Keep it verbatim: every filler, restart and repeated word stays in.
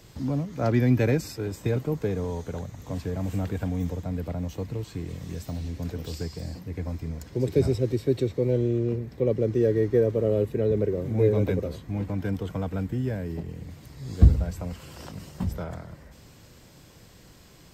Bueno, ha habido interés, es cierto, pero, pero bueno, consideramos una pieza muy importante para nosotros y, y estamos muy contentos de que, de que continúe. ¿Cómo estáis de satisfechos con, el, con la plantilla que queda para el final de mercado? Muy de contentos, muy contentos con la plantilla y, y de verdad estamos... Está,